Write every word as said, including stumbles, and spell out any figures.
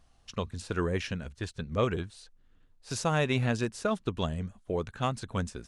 consideration of distant motives, society has itself to blame for the consequences.